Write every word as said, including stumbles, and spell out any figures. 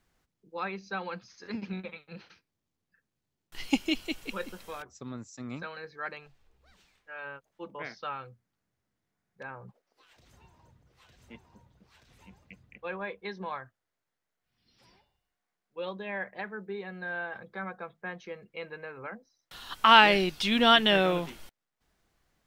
Why is someone singing? What the fuck? Someone's singing? Someone is running a football Where? song down. Wait, wait, Ismar. Will there ever be an uh, Gamma convention in the Netherlands? I do not know.